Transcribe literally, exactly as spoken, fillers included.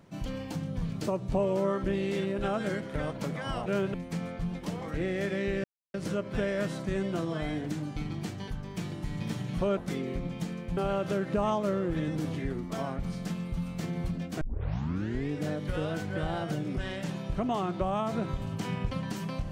So pour me another cup of golden. It is the best in the land. Put me another dollar in the jukebox. That truck driving man. Come on, Bob.